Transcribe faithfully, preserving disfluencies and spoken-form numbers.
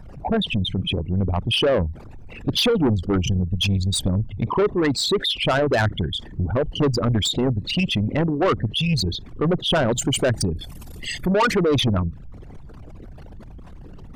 Questions from children about the show. The children's version of the Jesus film incorporates six child actors who help kids understand the teaching and work of Jesus from a child's perspective. For more information on